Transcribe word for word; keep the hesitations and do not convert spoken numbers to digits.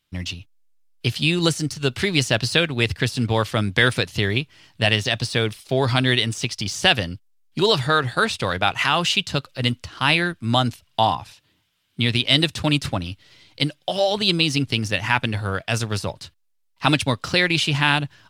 energy. If you listen to the previous episode with Kristen Bohr from Barefoot Theory, that is episode four hundred sixty-seven, you will have heard her story about how she took an entire month off near the end of twenty twenty and all the amazing things that happened to her as a result. How much more clarity she had